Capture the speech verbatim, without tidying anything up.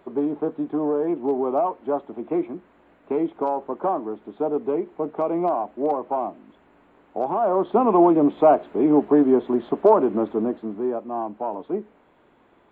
The B fifty-two raids were without justification. Case called for Congress to set a date for cutting off war funds. Ohio Senator William Saxby, who previously supported Mister Nixon's Vietnam policy,